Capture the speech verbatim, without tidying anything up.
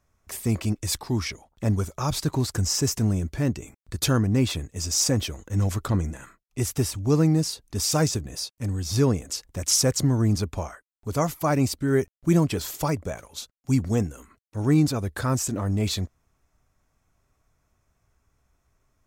Thinking is crucial, and with obstacles consistently impending, determination is essential in overcoming them. It's this willingness, decisiveness, and resilience that sets Marines apart. With our fighting spirit, we don't just fight battles, we win them. Marines are the constant our nation